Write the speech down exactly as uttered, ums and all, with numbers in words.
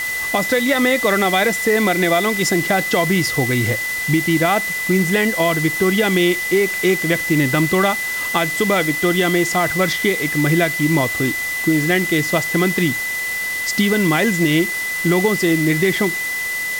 Australia में corona virus से मरने वालों की संख्या चौबीस हो गई है। बीती रात क्वींसलैंड और विक्टोरिया में एक एक व्यक्ति ने दम तोड़ा। आज सुबह विक्टोरिया में साठ वर्षीय एक महिला की मौत हुई। क्वींसलैंड के स्वास्थ्य मंत्री स्टीवन माइल्स ने लोगों से निर्देशों